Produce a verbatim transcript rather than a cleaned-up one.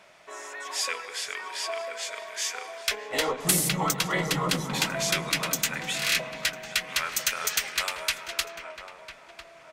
Silver, silver, silver, silver, silver. Yo, please, you going crazy on this one. Silver love type shit.